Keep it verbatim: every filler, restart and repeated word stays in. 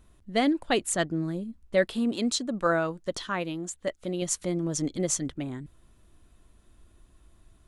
Then, quite suddenly, there came into the burrow the tidings that Phineas Finn was an innocent man.